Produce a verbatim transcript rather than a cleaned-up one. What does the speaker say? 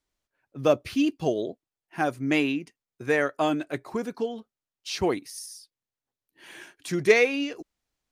The people have made their unequivocal choice. Today,